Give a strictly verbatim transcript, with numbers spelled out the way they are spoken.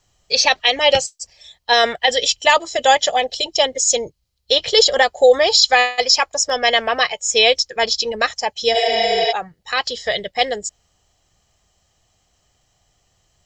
Ich habe einmal das, ähm, also ich glaube, für deutsche Ohren klingt ja ein bisschen eklig oder komisch, weil ich habe das mal meiner Mama erzählt, weil ich den gemacht habe hier für die ähm, Party für Independence.